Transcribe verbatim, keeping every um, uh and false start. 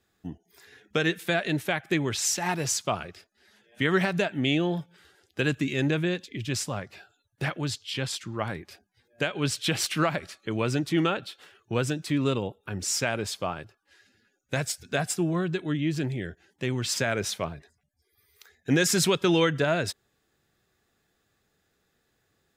But it, in fact, they were satisfied. Have you ever had that meal that at the end of it, you're just like, that was just right. That was just right. It wasn't too much, wasn't too little. I'm satisfied. That's, that's the word that we're using here. They were satisfied. And this is what the Lord does.